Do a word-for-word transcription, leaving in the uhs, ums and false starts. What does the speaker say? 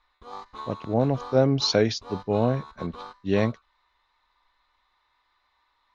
But one of them seized the boy and yanked